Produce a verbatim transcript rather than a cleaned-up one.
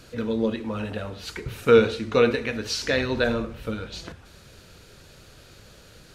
the melodic minor down first. You've got to get the scale down first.